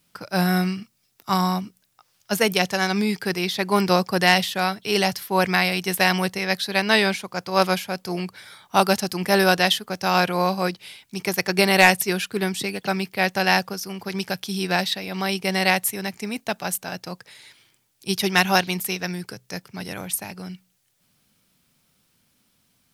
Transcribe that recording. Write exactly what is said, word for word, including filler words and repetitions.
a, az egyáltalán a működése, gondolkodása, életformája így az elmúlt évek során. Nagyon sokat olvashatunk, hallgathatunk előadásokat arról, hogy mik ezek a generációs különbségek, amikkel találkozunk, hogy mik a kihívásai a mai generációnak. Ti mit tapasztaltok? Így, hogy már harminc éve működtök Magyarországon.